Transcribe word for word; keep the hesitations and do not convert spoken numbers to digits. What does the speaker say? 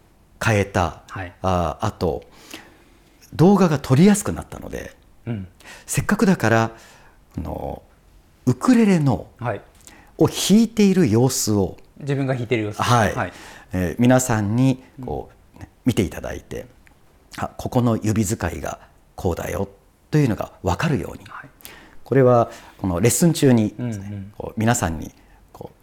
変えた、はい、あ, あと動画が撮りやすくなったので、うん、せっかくだからあのウクレレの、はい、を弾いている様子を自分が弾いている様子、はいはいえー、皆さんにこう、ね、見ていただいて、あここの指使いがこうだよというのが分かるように、はい、これはこのレッスン中にですね、うんうん、こう皆さんにこ